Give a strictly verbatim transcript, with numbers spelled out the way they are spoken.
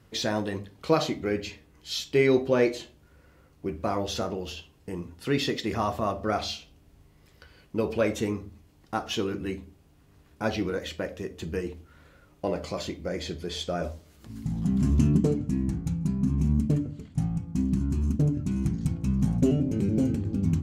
sounding classic bridge, steel plate with barrel saddles in three sixty half hard brass. No plating, absolutely as you would expect it to be on a classic bass of this style.